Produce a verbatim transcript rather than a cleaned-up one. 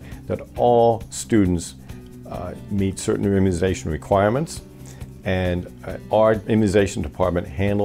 that all students uh, meet certain immunization requirements, and uh, our immunization department handles